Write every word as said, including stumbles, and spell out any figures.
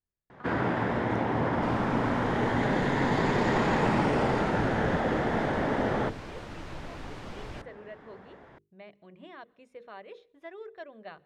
जरूरत होगी, मैं उन्हें आपकी सिफारिश जरूर करूंगा।